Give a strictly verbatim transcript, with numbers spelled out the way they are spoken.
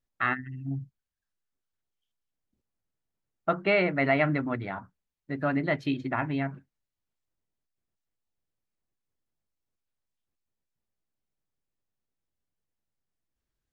À, ok, vậy là em được một điểm. Rồi tôi đến là chị chị đoán về em.